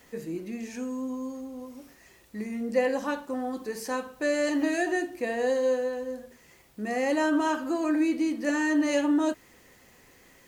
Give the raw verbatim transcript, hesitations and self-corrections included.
Levé du jour, l'une d'elles raconte sa peine de cœur, mais la Margot lui dit d'un air moqueur: